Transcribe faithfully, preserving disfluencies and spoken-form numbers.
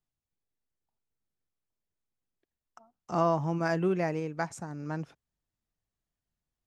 اه، هما قالوا لي عليه البحث عن منفذ.